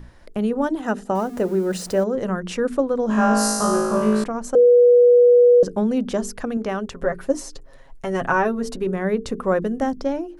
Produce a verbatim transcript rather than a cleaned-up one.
Anyone have thought that we were still in our cheerful little house on the Königstrasse? I was only just coming down to breakfast, and that I was to be married to Gräuben that day?